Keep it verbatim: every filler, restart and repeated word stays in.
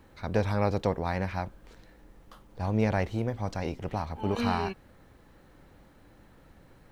ครับเดี๋ยวทางเราจะจดไว้นะครับแล้วมีอะไรที่ไม่พอใจอีกหรือเปล่าครับคุณลูกค้า